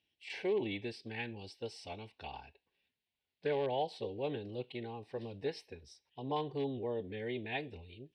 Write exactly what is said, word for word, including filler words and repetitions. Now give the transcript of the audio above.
Truly, this man was the Son of God. There were also women looking on from a distance, among whom were Mary Magdalene,